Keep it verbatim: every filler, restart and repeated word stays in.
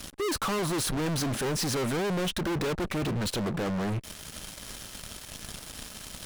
These causeless whims and fancies are very much to be deprecated, Mister Montgomery.